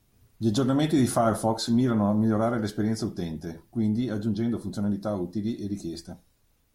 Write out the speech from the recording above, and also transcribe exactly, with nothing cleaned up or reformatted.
Gli aggiornamenti di Firefox mirano a migliorare l'esperienza utente, quindi aggiungendo funzionalità utili e richieste.